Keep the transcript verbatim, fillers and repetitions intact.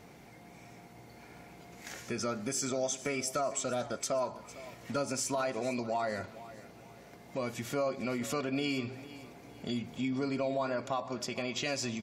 There's a, this is all spaced up so that the tub doesn't slide on the wire. But if you feel, you know, you feel the need, you, you really don't want to pop up, take any chances, you